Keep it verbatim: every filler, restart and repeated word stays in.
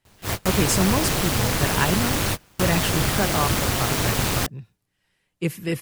Okay, so most people that I know would actually cut off the autocorrect button. If, if